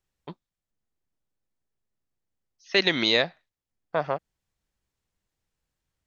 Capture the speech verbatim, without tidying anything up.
Selimiye. Hı hı.